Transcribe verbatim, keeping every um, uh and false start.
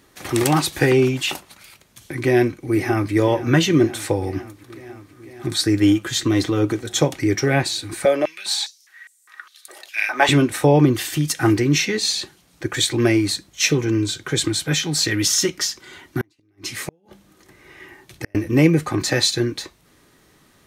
On the last page, again, we have your measurement form. Obviously the Crystal Maze logo at the top, the address and phone numbers. Uh, measurement form in feet and inches. The Crystal Maze Children's Christmas Special, Series six, nineteen ninety-four. Then name of contestant.